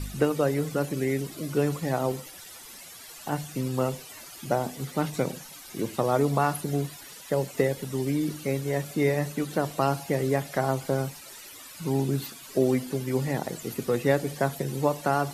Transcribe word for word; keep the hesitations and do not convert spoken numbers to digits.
dando aí aos brasileiros um ganho real acima da inflação. E o salário máximo, que é o teto do I N S S, ultrapasse aí a casa dos oito mil reais. Esse projeto está sendo votado